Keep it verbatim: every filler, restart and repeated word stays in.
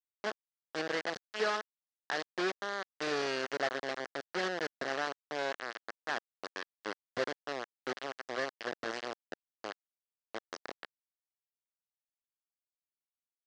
en relación al tema de, de la reglamentación del trabajo.